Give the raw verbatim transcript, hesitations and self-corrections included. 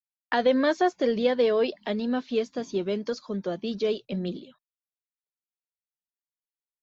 Además hasta el día de hoy anima fiestas y eventos junto a D J Emilio.